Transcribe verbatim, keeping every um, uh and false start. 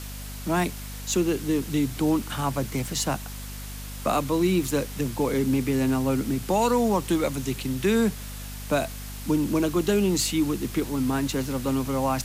right? So that they, they don't have a deficit. But I believe that they've got to maybe then allow them to borrow or do whatever they can do. But when when I go down and see what the people in Manchester have done over the last